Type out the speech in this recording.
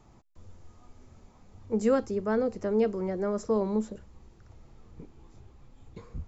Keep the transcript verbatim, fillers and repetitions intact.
идиот ты ебанутый там не было ни одного слова мусор